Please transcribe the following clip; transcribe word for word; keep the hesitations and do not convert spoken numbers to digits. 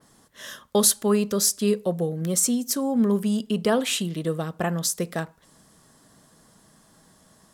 O spojitosti obou měsíců mluví i další lidová pranostika.